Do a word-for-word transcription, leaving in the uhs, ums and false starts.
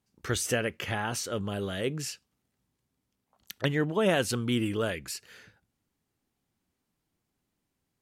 prosthetic casts of my legs. And your boy has some meaty legs.